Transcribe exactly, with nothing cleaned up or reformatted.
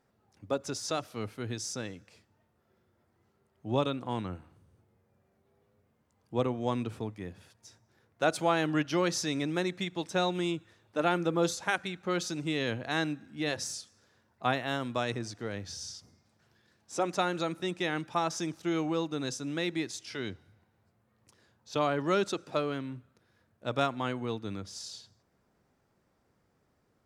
but to suffer for his sake. What an honor. What a wonderful gift. That's why I'm rejoicing, and many people tell me that I'm the most happy person here, and yes, I am by his grace. Sometimes I'm thinking I'm passing through a wilderness, and maybe it's true. So I wrote a poem about my wilderness.